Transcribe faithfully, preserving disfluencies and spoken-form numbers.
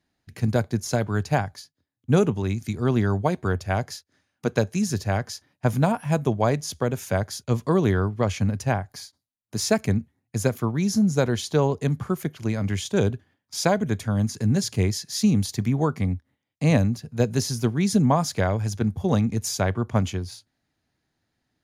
conducted cyber attacks, notably the earlier Wiper attacks, but that these attacks have not had the widespread effects of earlier Russian attacks. The second is that for reasons that are still imperfectly understood, cyber deterrence in this case seems to be working, and that this is the reason Moscow has been pulling its cyber punches.